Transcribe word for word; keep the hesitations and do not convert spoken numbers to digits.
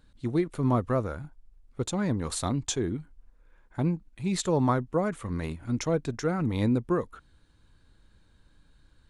You weep for my brother, but I am your son too, and he stole my bride from me and tried to drown me in the brook."